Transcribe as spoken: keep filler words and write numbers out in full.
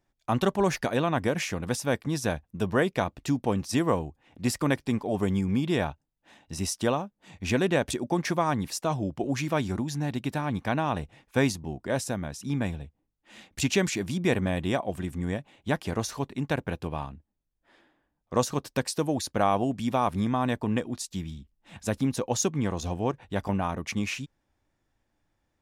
Antropoložka Ilana Gershon ve své knize The Breakup two point oh Disconnecting over New Media zjistila, že lidé při ukončování vztahů používají různé digitální kanály, Facebook, S M S, e-maily, přičemž výběr média ovlivňuje, jak je rozchod interpretován. Rozchod textovou zprávou bývá vnímán jako neuctivý, zatímco osobní rozhovor jako náročnější